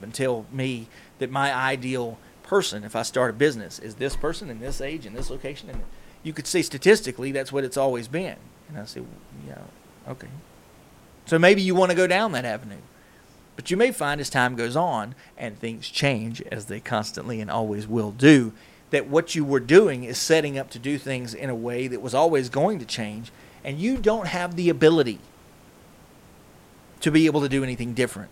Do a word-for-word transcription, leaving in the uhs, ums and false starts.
and tell me that my ideal person, if I start a business, is this person in this age in this location, and you could see statistically that's what it's always been. And I say, yeah, okay. So maybe you want to go down that avenue. But you may find as time goes on and things change, as they constantly and always will do, that what you were doing is setting up to do things in a way that was always going to change, and you don't have the ability to be able to do anything different.